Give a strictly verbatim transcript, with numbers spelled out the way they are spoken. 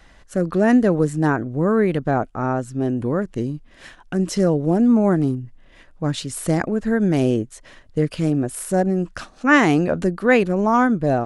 So Glenda was not worried about Ozma and Dorothy until one morning, while she sat with her maids, there came a sudden clang of the great alarm bell.